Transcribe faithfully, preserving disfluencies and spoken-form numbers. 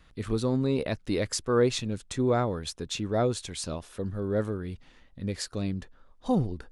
It was only at the expiration of two hours that she roused herself from her reverie and exclaimed, "Hold!